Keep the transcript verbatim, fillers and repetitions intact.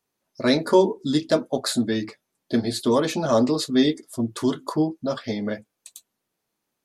Renko liegt am Ochsenweg, dem historischen Handelsweg von Turku nach Heme.